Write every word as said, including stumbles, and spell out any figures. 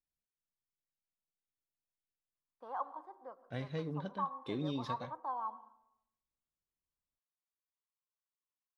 Thế ông có thích được Thấy được thấy được cũng thích sống á, trong kiểu kiểu như như của sao Harry ta. Potter không?